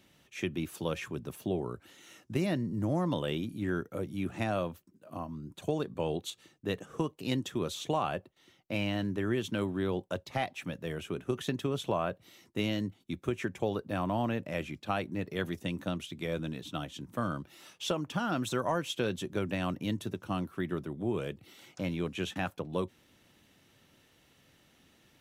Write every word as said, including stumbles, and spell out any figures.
should be flush with the floor. Then normally you're uh, you have um, toilet bolts that hook into a slot, and there is no real attachment there. So it hooks into a slot. Then you put your toilet down on it. As you tighten it, everything comes together and it's nice and firm. Sometimes there are studs that go down into the concrete or the wood, and you'll just have to locate